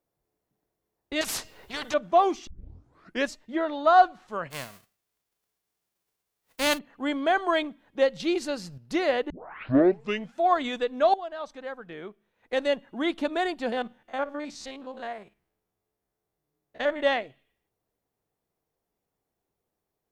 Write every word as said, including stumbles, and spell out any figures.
It's your devotion. It's your love for Him. And remembering that Jesus did something for you that no one else could ever do, and then recommitting to Him every single day. Every day.